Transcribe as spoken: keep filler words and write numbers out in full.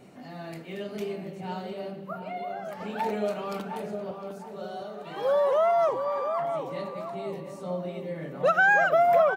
uh, Italy and Italia. He grew an arm pistol arms club. He's a kid and soul leader and all.